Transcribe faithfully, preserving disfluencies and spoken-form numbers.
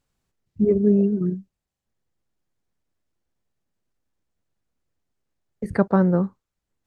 Sí, es muy bueno. Escapando.